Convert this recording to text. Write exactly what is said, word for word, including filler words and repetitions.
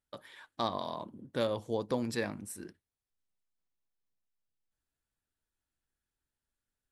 呃的活动这样子。